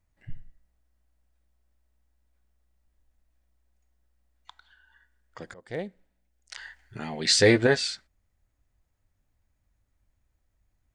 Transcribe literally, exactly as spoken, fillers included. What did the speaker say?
Click OK. Now we save this.